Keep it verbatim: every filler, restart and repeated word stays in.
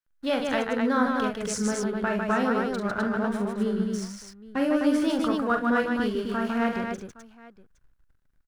Yet I would not get this money by violent or unlawful means. I only think of what might be if I had it.